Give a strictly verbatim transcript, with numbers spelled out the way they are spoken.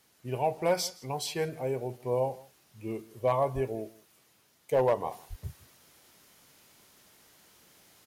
Il remplace l'ancien aéroport de Varadero-Kawama.